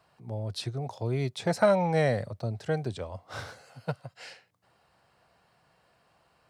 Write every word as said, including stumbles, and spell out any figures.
뭐 지금 거의 최상의 어떤 트렌드죠.